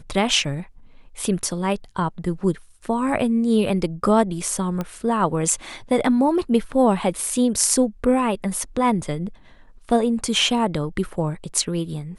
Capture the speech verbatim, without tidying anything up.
treasure seemed to light up the wood far and near, and the gaudy summer flowers that a moment before had seemed so bright and splendid fell into shadow before its radiance.